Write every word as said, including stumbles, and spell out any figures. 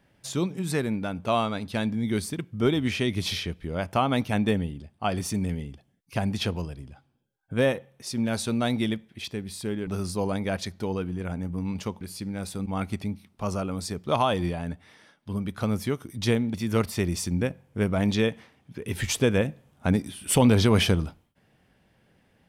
üzerinden tamamen kendini gösterip böyle bir şeye geçiş yapıyor. Yani tamamen kendi emeğiyle, ailesinin emeğiyle, kendi çabalarıyla. Ve simülasyondan gelip işte biz söylüyoruz hızlı olan gerçekte olabilir. Hani bunun çok simülasyon marketing pazarlaması yapılıyor. Hayır yani. Bunun bir kanıtı yok. Cem T dört serisinde ve bence F üçte de hani son derece başarılı.